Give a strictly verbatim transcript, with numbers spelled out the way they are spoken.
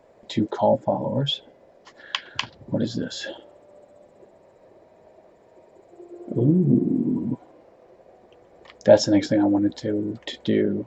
to call followers. What is this? Ooh. That's the next thing I wanted to, to do.